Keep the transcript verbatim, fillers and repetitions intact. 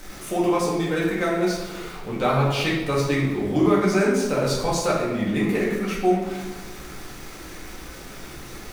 Foto, was um die Welt gegangen ist. Und da hat Schick das Ding rübergesetzt, da ist Costa in die linke Ecke gesprungen.